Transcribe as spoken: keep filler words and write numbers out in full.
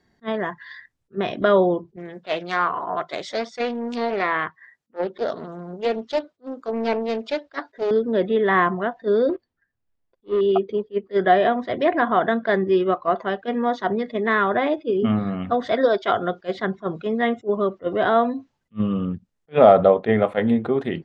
hay là mẹ bầu, ừm, trẻ nhỏ, trẻ sơ sinh hay là đối tượng viên chức, công nhân viên chức các thứ, người đi làm các thứ. Thì thì thì từ đấy ông sẽ biết là họ đang cần gì và có thói quen mua sắm như thế nào đấy, thì Ừm, ông sẽ lựa chọn được cái sản phẩm kinh doanh phù hợp đối với ông. ừm, tức là đầu tiên là phải nghiên cứu thị